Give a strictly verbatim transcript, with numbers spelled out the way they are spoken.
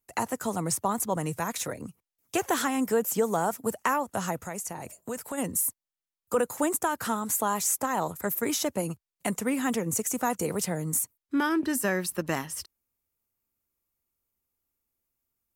ethical and responsible manufacturing. Get the high-end goods you'll love without the high price tag with Quince. Go to quince.com slash style for free shipping and three sixty-five day returns. Mom deserves the best.